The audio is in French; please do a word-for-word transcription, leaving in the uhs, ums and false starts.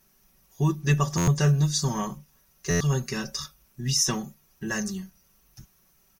Route Départementale neuf cent un, quatre-vingt-quatre, huit cents Lagnes